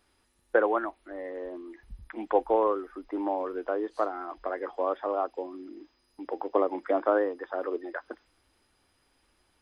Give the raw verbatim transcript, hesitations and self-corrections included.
pero bueno, eh, un poco los últimos detalles para, para que el jugador salga con un poco con la confianza de, de saber lo que tiene que hacer.